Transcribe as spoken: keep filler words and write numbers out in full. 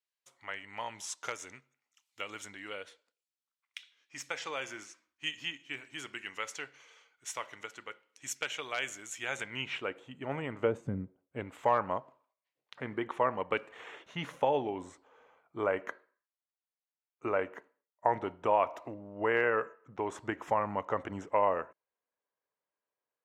my mom's cousin that lives in the U S. He specializes, he, he, he he's a big investor, a stock investor, but he specializes, he has a niche, like he only invests in, in pharma, in big pharma, but he follows like, like on the dot where those big pharma companies are.